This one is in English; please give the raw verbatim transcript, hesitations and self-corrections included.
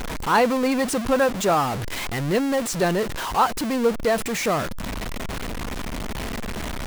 I believe it's a put-up job, and them that's done it ought to be looked after sharp.